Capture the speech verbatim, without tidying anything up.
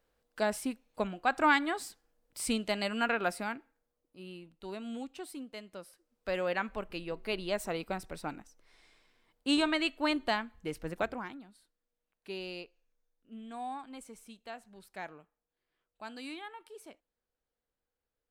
casi como cuatro años sin tener una relación y tuve muchos intentos, pero eran porque yo quería salir con las personas. Y yo me di cuenta, después de cuatro años, que no necesitas buscarlo. Cuando yo ya no quise,